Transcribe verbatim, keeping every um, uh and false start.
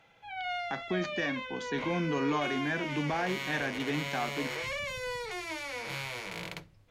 A quel tempo, secondo Lorimer, Dubai era diventato il